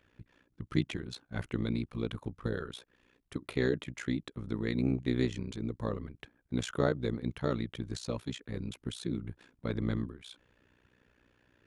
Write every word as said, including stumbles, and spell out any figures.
The preachers, after many political prayers, took care to treat of the reigning divisions in the Parliament, and ascribed them entirely to the selfish ends pursued by the members.